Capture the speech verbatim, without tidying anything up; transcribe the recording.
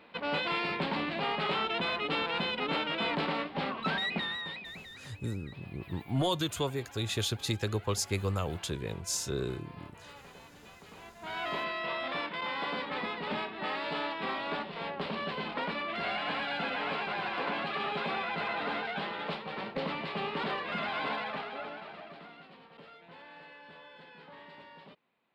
Młody człowiek to i się szybciej tego polskiego nauczy, więc...